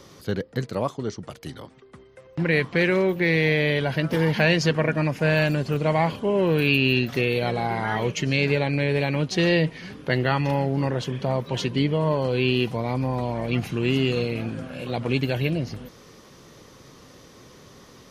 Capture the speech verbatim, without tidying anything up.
hacer el trabajo de su partido. Hombre, espero que la gente de Jaén sepa reconocer nuestro trabajo y que a las ocho y media, a las nueve de la noche tengamos unos resultados positivos y podamos influir en, en la política jienense.